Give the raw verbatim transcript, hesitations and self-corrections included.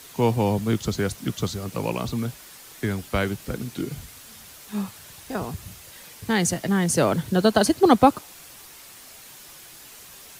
K H, yksi asia, yksi asia on tavallaan semmoinen ikään kuin päivittäinen työ. Oh, joo, näin se, näin se on. No tota, sit mun on pakko